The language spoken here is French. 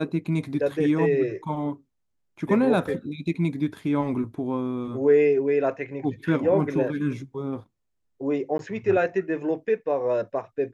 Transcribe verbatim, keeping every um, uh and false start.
La technique du Il a triangle, été quand tu connais la, tri- développé. la technique du triangle pour, euh, Oui, oui, la technique pour du faire triangle. entourer le joueur. Oui, ensuite, il a été développé par, euh, par Pep